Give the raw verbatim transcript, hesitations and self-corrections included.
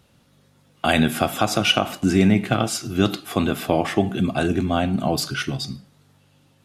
Eine Verfasserschaft Senecas wird von der Forschung im Allgemeinen ausgeschlossen.